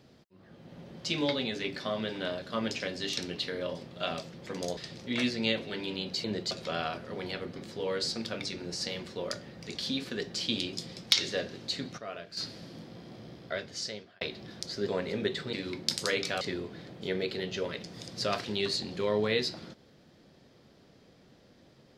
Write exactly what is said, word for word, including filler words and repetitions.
T-molding is a common uh, common transition material uh, for mold. You're using it when you need to in the t uh, or when you have a floors, sometimes even the same floor. The key for the T is that the two products are at the same height, so they're going in between to break up to you're making a joint. It's often used in doorways.